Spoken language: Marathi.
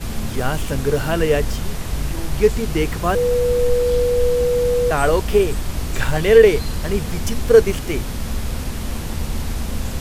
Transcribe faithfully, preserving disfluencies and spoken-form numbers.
या संग्रहालयाची योग्य ती देखभाल काळोखे, घाणेरडे आणि विचित्र दिसते.